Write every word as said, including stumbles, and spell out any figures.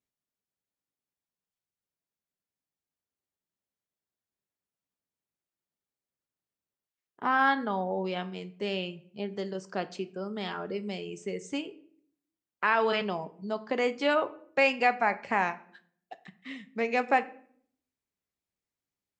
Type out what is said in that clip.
Ah, no, obviamente el de los cachitos me abre y me dice, sí. Ah, bueno, no creyó, venga para acá, venga para